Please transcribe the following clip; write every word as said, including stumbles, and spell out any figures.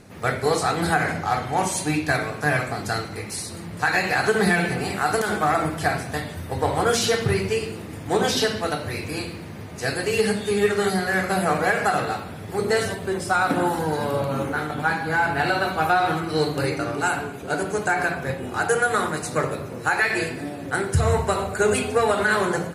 But those unheard R more sweeter ಅಂತ ಹೇಳ್ತಾನೆ John ಕೇಟ್ಸ್. ಹಾಗಾಗಿ ಅದನ್ನ ಹೇಳ್ತೀನಿ, ಅದು ನನಗೆ ಬಹಳ ಮುಖ್ಯ ಅನ್ಸುತ್ತೆ. ಒಬ್ಬ ಮನುಷ್ಯ ಪ್ರೀತಿ, ಮನುಷ್ಯತ್ವದ ಪ್ರೀತಿ, ಜಗದಿ ಹತ್ತಿ ಹಿಡಿದು ಅವ್ರು ಹೇಳ್ತಾರಲ್ಲ, ಮುದ್ದೆ ಸೊಪ್ಪಿನ ಸಾರು ನನ್ನ ಭಾಗ್ಯ, ನೆಲದ ಪದ ನಮ್ದು ಬರೀತಾರಲ್ಲ, ಅದಕ್ಕೂ ತಾಕತ್ ಬೇಕು. ಅದನ್ನ ನಾವು ಮೆಚ್ಕೊಳ್ಬೇಕು. ಹಾಗಾಗಿ ಅಂಥ ಒಬ್ಬ ಕವಿತ್ವವನ್ನ ಒಂದು